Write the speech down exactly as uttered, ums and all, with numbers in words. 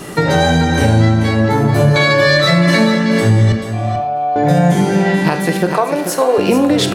Herzlich willkommen zu Im Gespräch.